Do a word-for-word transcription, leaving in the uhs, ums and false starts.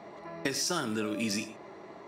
It's Son, Little Easy.